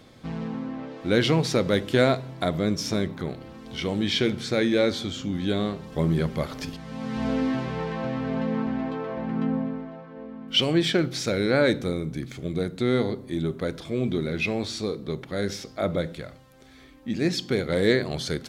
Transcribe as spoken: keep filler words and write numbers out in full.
L'agence Abacas a vingt-cinq ans. Jean-Michel Psaïa se souvient, première partie. Jean-Michel Psaïa est un des fondateurs et le patron de l'agence de presse Abacas. Il espérait, en cette